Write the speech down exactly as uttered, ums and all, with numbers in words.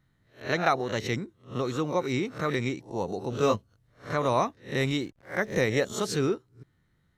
Lãnh đạo Bộ Tài chính, nội dung góp ý theo đề nghị của Bộ Công Thương. Theo đó, đề nghị cách thể hiện xuất xứ